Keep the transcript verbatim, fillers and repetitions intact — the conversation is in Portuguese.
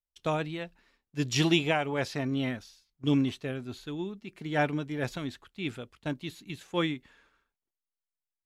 história de desligar o S N S no Ministério da Saúde e criar uma direção executiva. Portanto, isso, isso foi...